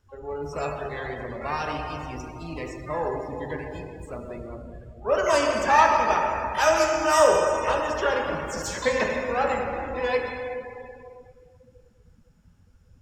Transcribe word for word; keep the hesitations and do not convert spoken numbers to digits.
There were softer areas on the body, easiest to eat, I suppose, if you're going to eat something. What am I even talking about? I don't even know. I'm just trying to concentrate on running. And I